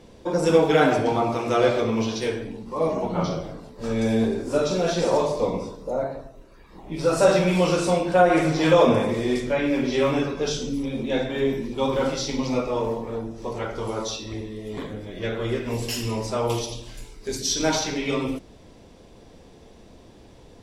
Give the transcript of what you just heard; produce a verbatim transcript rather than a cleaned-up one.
Pokazywał granic, bo mam tam daleko, no możecie... O, pokażę. Yy, zaczyna się odtąd, tak? I w zasadzie, mimo że są kraje wydzielone, yy, krainy wydzielone, to też yy, jakby geograficznie można to yy, potraktować yy, jako jedną spójną całość. To jest trzynaście milionów